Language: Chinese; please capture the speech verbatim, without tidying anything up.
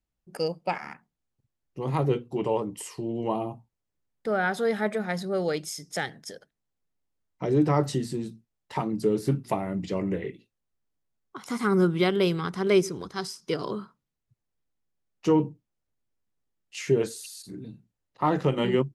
个吧。然后它的骨头很粗吗？对啊，所以他就还是会维持站着还是它其实躺着是反而比较累？啊。他躺着比较累吗？他累什么？他死掉了。就确实，它可能嗯，原